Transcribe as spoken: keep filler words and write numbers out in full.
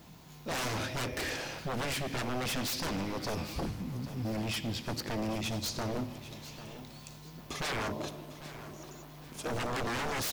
A jak mówiliśmy prawie miesiąc temu, no to mieliśmy spotkanie miesiąc temu, prorok zawarł